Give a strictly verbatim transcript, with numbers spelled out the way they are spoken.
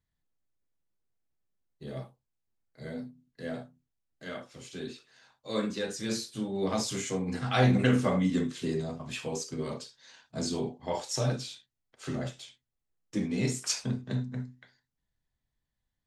Ja, äh, ja, ja, verstehe ich. Und jetzt wirst du, hast du schon eigene Familienpläne, habe ich rausgehört. Also Hochzeit, vielleicht demnächst.